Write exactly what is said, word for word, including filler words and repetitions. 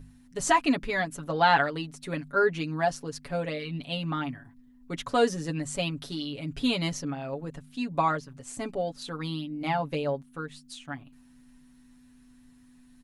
The second appearance of the latter leads to an urging, restless coda in A minor, which closes in the same key and pianissimo with a few bars of the simple, serene, now veiled first strain.